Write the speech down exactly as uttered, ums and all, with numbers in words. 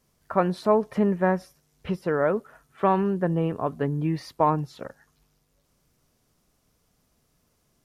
Consultinvest Pissarro from the name of the new sponsor.